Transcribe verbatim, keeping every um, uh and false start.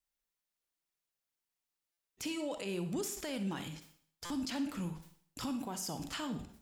ที โอ เอ Woodstained ใหม่ทนชั้นครูทนกว่าสองเท่า